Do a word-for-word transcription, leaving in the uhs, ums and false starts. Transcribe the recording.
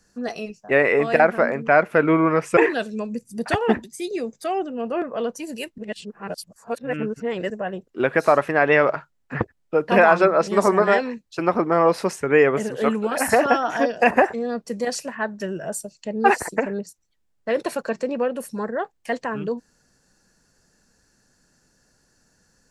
لا ينفع، يعني اه انت ينفع عارفه انت جدا. عارفه لولو نفسها. بارتنر بت- بتقعد بتيجي وبتقعد، الموضوع بيبقى لطيف جدا عشان نعرف حاجة مم. يعني نكذب عليه. لو كانت تعرفين عليها بقى. عشان طبعا عشان يا ناخد منها سلام. عشان ناخد منها الوصفه السريه بس ال- مش اكتر. الوصفة آه، أنا ما بتديهاش لحد للأسف، كان نفسي كان نفسي. طب انت فكرتني برضو في مرة كلت مم. عندهم